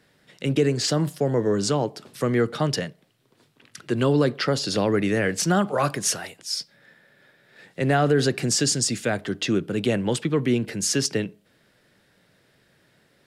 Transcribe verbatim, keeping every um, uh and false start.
and getting some form of a result from your content. The know, like, trust is already there. It's not rocket science. And now there's a consistency factor to it. But again, most people are being consistent